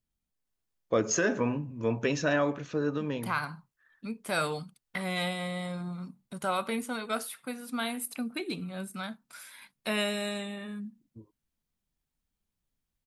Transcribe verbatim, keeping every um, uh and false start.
Pode ser? Vamos, vamos pensar em algo para fazer domingo. Tá. Então, é, eu tava pensando, eu gosto de coisas mais tranquilinhas, né? É,